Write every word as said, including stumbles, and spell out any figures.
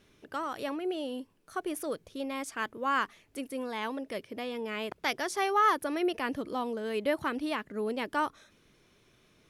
ก็ยังไม่มีข้อพิสูจน์ที่แน่ชัดว่าจริงๆแล้วมันเกิดขึ้นได้ยังไงแต่ก็ใช่ว่าจะไม่มีการทดลองเลยด้วยความที่อยากรู้เนี่ยก็